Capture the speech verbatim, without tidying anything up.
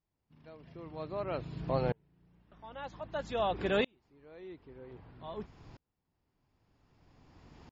شور بازار است خانه. خانه از خودت یا کرایی؟ کرایی کرایی.